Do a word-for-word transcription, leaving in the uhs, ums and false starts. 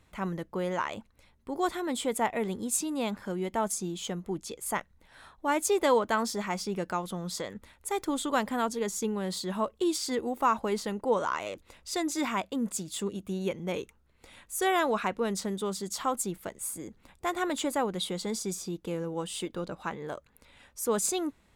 他们的归来。不过他们却在二零一七年合约到期宣布解散。我还记得我当时还是一个高中生，在图书馆看到这个新闻的时候，一时无法回神过来，甚至还硬挤出一滴眼泪。虽然我还不能称作是超级粉丝，但他们却在我的学生时期给了我许多的欢乐。所幸